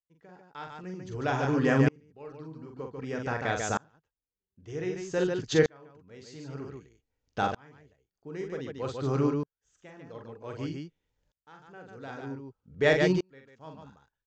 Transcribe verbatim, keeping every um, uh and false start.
आफ्नै झोलाहरू ल्याउने बढ्दो लोकप्रियताका साथ धेरै सेल्फ चेकआउट मेसिनहरूले तपाईलाई कुनै पनि वस्तुहरू स्क्यान गर्नु अघि आफ्ना झोलाहरू ब्यागिङ प्लेटफर्ममा